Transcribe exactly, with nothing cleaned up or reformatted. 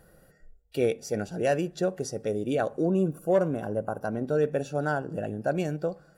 que se nos había dicho que se pediría un informe al departamento de personal del ayuntamiento